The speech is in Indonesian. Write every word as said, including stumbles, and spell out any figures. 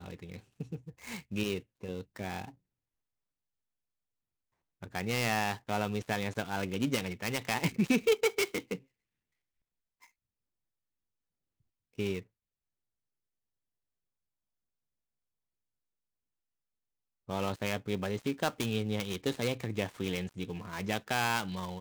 hal itunya. Gitu, Kak. Makanya ya kalau misalnya soal gaji jangan ditanya, Kak. Git Kalau saya pribadi sih, Kak, pinginnya itu saya kerja freelance di rumah aja, Kak, mau